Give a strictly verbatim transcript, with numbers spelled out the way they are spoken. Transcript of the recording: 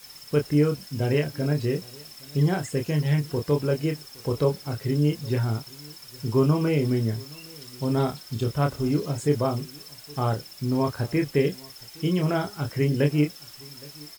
ᱯᱟᱹᱛᱭᱟᱹᱣ ᱫᱟᱲᱮᱭᱟᱜ ᱠᱟᱱᱟ ᱡᱮ ᱤᱧᱟᱹᱜ ᱥᱮᱠᱮᱱᱰ ᱦᱮᱱᱰ ᱯᱚᱛᱚᱵ ᱞᱟᱹᱜᱤᱫ ᱯᱚᱛᱚᱵ ᱟᱠᱷᱨᱤᱧᱤᱡ ᱡᱟᱦᱟᱸ ᱜᱚᱱᱚᱝᱮ ᱤᱢᱟᱹᱧᱟ ᱚᱱᱟ ᱡᱚᱛᱷᱟᱛ ᱦᱩᱭᱩᱜᱼᱟ ᱥᱮ ᱵᱟᱝ, ᱟᱨ ᱱᱚᱣᱟ ᱠᱷᱟᱹᱛᱤᱨ ᱛᱮ ᱤᱧ ᱚᱱᱟ ᱟᱠᱷᱨᱤᱧ ᱞᱟᱹᱜᱤᱫ